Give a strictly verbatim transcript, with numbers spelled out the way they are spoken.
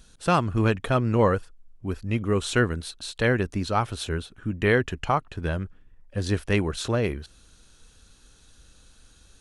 Some who had come north with Negro servants stared at these officers who dared to talk to them as if they were slaves.